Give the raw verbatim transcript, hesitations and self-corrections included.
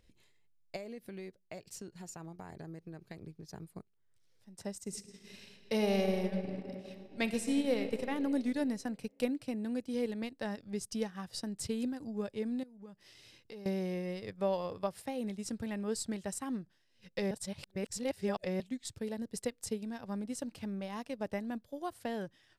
alle forløb altid har samarbejder med den omkringliggende samfund. Fantastisk. Øh, man kan sige, det kan være, at nogle af lytterne sådan kan genkende nogle af de her elementer, hvis de har haft sådan temauger, emneuger, øh, hvor, hvor fagene ligesom på en eller anden måde smelter sammen. Øh, lys på et eller andet bestemt tema, og hvor man ligesom kan mærke, hvordan man bruger faget